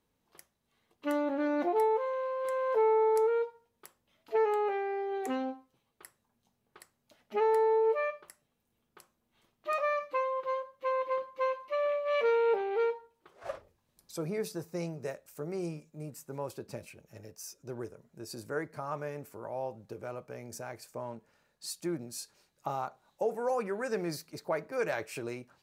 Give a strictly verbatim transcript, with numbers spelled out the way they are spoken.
So here's the thing that, for me, needs the most attention, and it's the rhythm. This is very common for all developing saxophone students. Uh, overall, your rhythm is, is quite good, actually,